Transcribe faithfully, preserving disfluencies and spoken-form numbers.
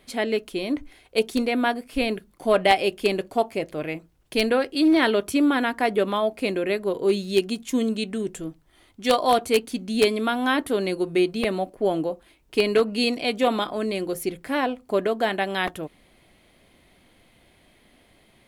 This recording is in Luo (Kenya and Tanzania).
chale kend, e kinde mag kend koda e kend kokethore. Kendo inyalo tim mana ka joma okendorego oyie gi chunygi duto. Jo ot e kidieny ma ng'ato onego bedie mokwongo, kendo gin e joma onego sirkal kod oganda ng'ato